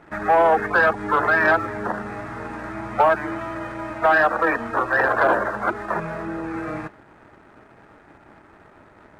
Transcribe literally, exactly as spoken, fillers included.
Small step for man, one giant leap for mankind.